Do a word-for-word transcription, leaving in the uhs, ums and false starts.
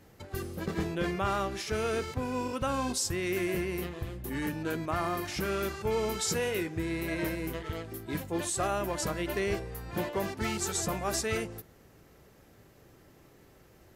Une marche pour danser, une marche pour s'aimer. Il faut savoir s'arrêter pour qu'on puisse s'embrasser.